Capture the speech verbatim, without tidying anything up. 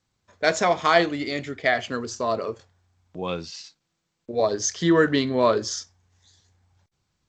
That's how highly Andrew Kashner was thought of. Was. Was. Keyword being was.